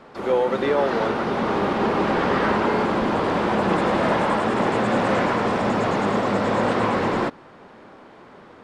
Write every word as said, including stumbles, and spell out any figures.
To go over the old one.